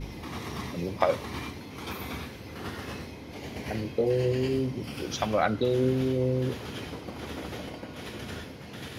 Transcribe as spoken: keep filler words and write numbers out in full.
Mình cũng phải anh cứ xong rồi anh cứ